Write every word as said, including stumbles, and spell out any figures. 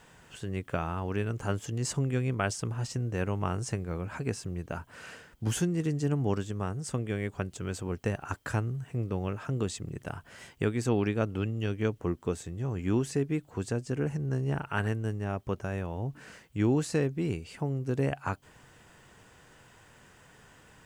없으니까 우리는 단순히 성경이 말씀하신 대로만 생각을 하겠습니다. 무슨 일인지는 모르지만 성경의 관점에서 볼 때 악한 행동을 한 것입니다. 여기서 우리가 눈여겨볼 것은요. 요셉이 고자질을 했느냐 안 했느냐 보다요. 요셉이 형들의 악